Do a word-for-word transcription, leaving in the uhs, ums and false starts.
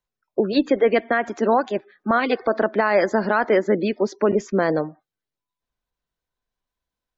У віці дев'ятнадцять років Малік потрапляє заграти за бік з полісменом.